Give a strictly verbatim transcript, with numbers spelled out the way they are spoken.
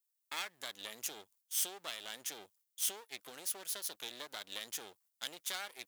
आठ दादल्यांच्यो स बायलांच्यो स एकोणीस वर्सां सकयल्या दादल्यांच्यो आनी चार